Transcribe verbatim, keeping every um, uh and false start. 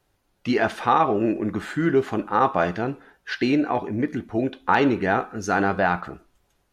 Die Erfahrungen und Gefühle von Arbeitern stehen auch im Mittelpunkt einiger seiner Werke.